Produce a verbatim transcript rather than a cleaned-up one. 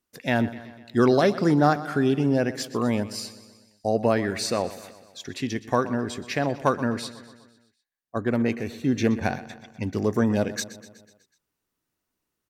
And you're likely not creating that experience all by yourself. Strategic partners or channel partners are going to make a huge impact in delivering that experience.